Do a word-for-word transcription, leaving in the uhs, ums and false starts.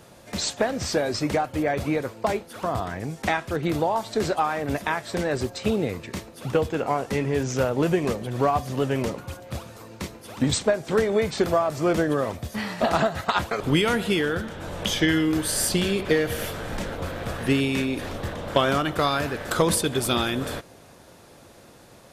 Spence says he got the idea to fight crime after he lost his eye in an accident as a teenager. Built it on, in his uh, living room, in Rob's living room. You spent three weeks in Rob's living room. We are here to see if the bionic eye that Kosa designed